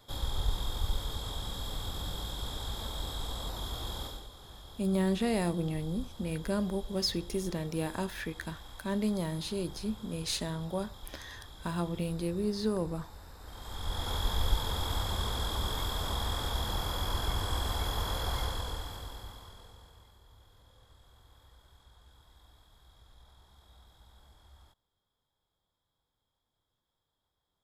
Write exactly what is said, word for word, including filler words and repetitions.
Enyanja ya Bunyonyi negambwaho kuba Switzerland ya Africa kandi enyanja egi neshangwa aha burengye bw'eizooba.